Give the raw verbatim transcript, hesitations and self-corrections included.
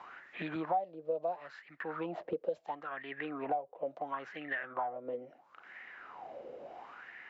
He defined livable as improving people's standard of living without compromising the environment.